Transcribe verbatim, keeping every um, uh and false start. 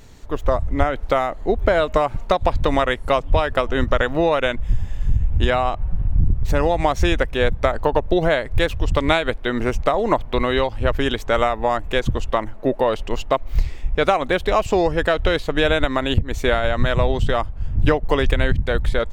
Keskusta näyttää upealta, tapahtumarikkaalta paikalta ympäri vuoden ja sen huomaa siitäkin, että koko puhe keskustan näivettymisestä on unohtunut jo ja fiilistellään vaan keskustan kukoistusta. Ja täällä on tietysti asuu ja käy töissä vielä enemmän ihmisiä ja meillä on uusia joukkoliikenneyhteyksiä,